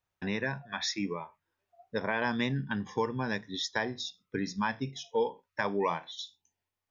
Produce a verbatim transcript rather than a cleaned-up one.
manera massiva, rarament en forma de cristalls prismàtics o tabulars.